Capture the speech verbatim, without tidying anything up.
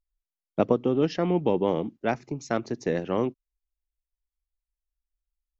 و با داداشم و بابام رفتیم سمت تهران